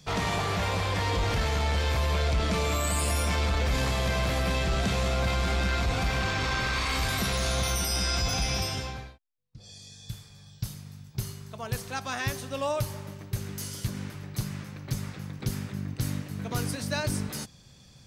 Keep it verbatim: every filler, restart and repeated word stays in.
Come on, let's clap our hands to the Lord. Come on, sisters.